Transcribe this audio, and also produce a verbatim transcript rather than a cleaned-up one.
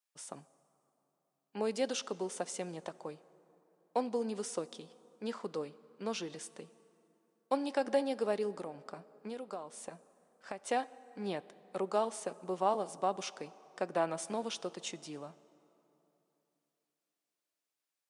Мой дедушка был совсем не такой. Он был невысокий, не худой, но жилистый. Он никогда не говорил громко, не ругался. Хотя, нет, ругался, бывало, с бабушкой, когда она снова что-то чудила.